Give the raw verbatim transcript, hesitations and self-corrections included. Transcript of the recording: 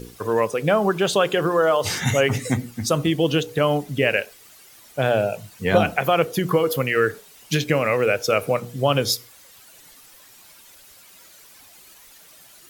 Everywhere else, like, no, we're just like everywhere else. Like some people just don't get it. Uh, yeah. But I thought of two quotes when you were just going over that stuff. One, one is